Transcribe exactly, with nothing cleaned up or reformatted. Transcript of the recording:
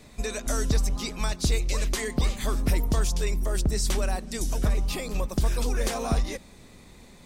To the earth just to get my check and the fear get hurt. Hey, first thing first, this is what I do. I'm the king, motherfucker. Who the hell are you?